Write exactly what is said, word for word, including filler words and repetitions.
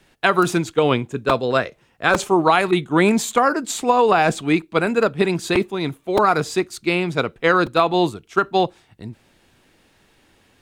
ever since going to Double A. As for Riley Green, started slow last week, but ended up hitting safely in four out of six games, had a pair of doubles, a triple, and